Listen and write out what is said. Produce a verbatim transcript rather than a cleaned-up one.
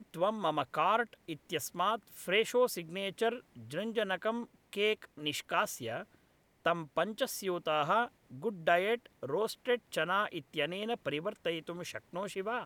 त्वं मम काार्ट् इत्यस्मात् फ्रेशो सिग्नेचर् जृञ्जनकं केक् निष्कास्य तं पञ्च स्यूताः गुड्डैयेट् रोस्टेड् चना इत्यनेन परिवर्तयितुं शक्नोषि वा